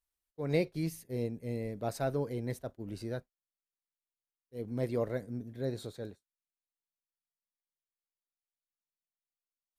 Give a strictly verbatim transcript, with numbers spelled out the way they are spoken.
con X en, eh, basado en esta publicidad de medio re, redes sociales.